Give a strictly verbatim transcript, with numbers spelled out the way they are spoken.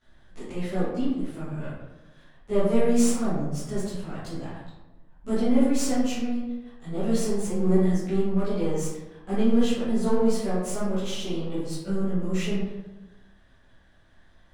that they felt deeply for her. Their very silence testified to that. But in every century, and ever since England has been what it is, an Englishman has always felt somewhat ashamed of his own emotion